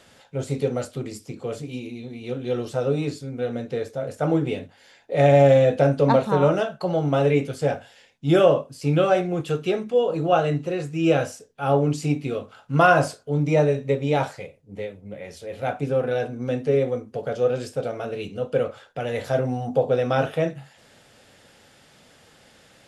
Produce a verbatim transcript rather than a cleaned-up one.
los sitios más turísticos, y, y yo, yo lo he usado y es, realmente está, está muy bien, eh, tanto en Ajá. Barcelona como en Madrid. O sea, yo, si no hay mucho tiempo, igual en tres días a un sitio, más un día de, de viaje, de, es, es rápido realmente, en pocas horas estás a Madrid, ¿no? Pero para dejar un poco de margen,